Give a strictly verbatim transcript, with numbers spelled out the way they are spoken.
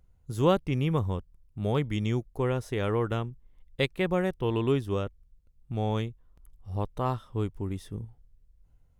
যোৱা তিনি মাহত মই বিনিয়োগ কৰা শ্বেয়াৰৰ দাম একেবাৰে তললৈ যোৱাত মই হতাশ হৈ পৰিছোঁ।